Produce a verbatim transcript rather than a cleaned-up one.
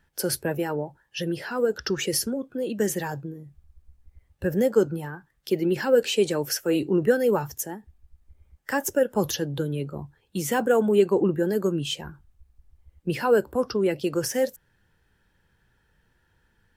co sprawiało, że Michałek czuł się smutny i bezradny. Pewnego dnia, kiedy Michałek siedział w swojej ulubionej ławce, Kacper podszedł do niego i zabrał mu jego ulubionego misia. Michałek poczuł, jak jego serce